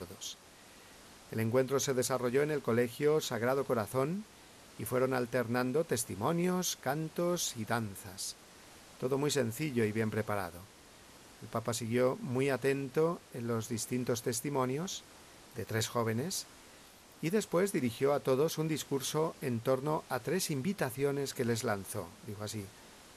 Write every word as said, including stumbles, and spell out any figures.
El encuentro se desarrolló en el Colegio Sagrado Corazón y fueron alternando testimonios, cantos y danzas. Todo muy sencillo y bien preparado. El Papa siguió muy atento en los distintos testimonios de tres jóvenes y después dirigió a todos un discurso en torno a tres invitaciones que les lanzó. Dijo así: